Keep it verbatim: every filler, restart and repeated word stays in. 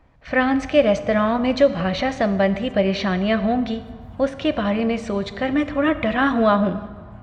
France के रेस्तराओं में जो भाषा संबंधी परेशानियां होंगी, उसके बारे में सोचकर मैं थोड़ा डरा हुआ हूँ।